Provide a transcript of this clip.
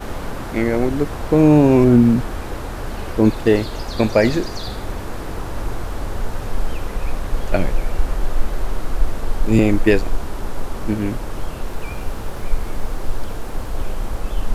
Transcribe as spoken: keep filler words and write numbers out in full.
Hagámoslo con... ¿Con qué? ¿Con países? A ver. Y empiezo. Uh-huh.